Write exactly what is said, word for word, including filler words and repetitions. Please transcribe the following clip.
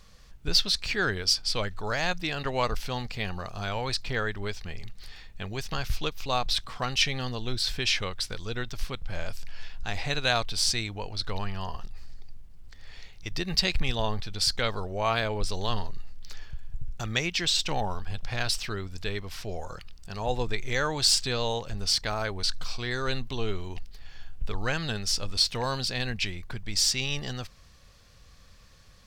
This was curious, so I grabbed the underwater film camera I always carried with me, and with my flip-flops crunching on the loose fish hooks that littered the footpath, I headed out to see what was going on. It didn't take me long to discover why I was alone. A major storm had passed through the day before, and although the air was still and the sky was clear and blue, the remnants of the storm's energy could be seen in the